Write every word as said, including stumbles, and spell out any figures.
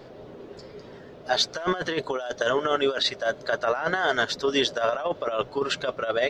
Està matriculat en una universitat catalana en estudis de grau per al curs que prevé